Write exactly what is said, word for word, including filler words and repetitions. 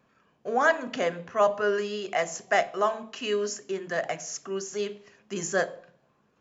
One can probably expect long queues in the exclusive dessert